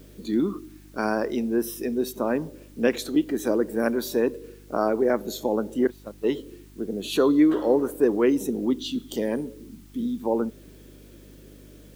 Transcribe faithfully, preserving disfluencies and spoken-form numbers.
do uh, in this in this time. Next week, as Alexander said, uh, we have this Volunteer Sunday. We're going to show you all of the ways in which you can be volunteer.